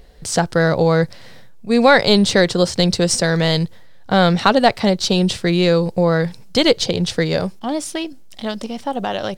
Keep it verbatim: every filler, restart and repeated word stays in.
supper, or we weren't in church listening to a sermon. Um, how did that kind of change for you, or did it change for you? Honestly, I don't think I thought about it like